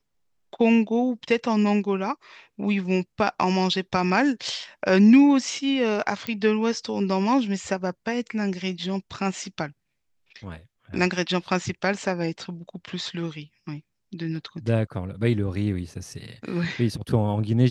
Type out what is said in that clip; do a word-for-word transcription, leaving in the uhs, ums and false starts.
Congo ou peut-être en Angola, où ils vont pas en manger pas mal. Euh, nous aussi, euh, Afrique de l'Ouest, on en mange, mais ça va pas être l'ingrédient principal. Ouais, ouais. L'ingrédient principal, ça va être beaucoup plus le riz, oui, de notre côté. D'accord. Le, bah oui, le riz, oui, ça c'est. Ouais. Oui, surtout en, en Guinée,